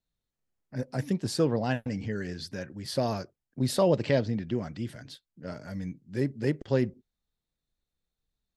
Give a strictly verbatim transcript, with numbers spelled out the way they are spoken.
I, I think the silver lining here is that we saw we saw what the Cavs need to do on defense. Uh, I mean, they they played